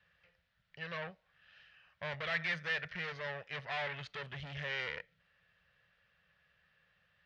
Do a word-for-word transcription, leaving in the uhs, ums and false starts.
You know? Um, but I guess that depends on if all of the stuff that he had